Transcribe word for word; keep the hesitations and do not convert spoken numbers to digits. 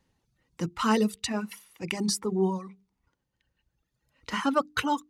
the pile of turf against the wall. To have a clock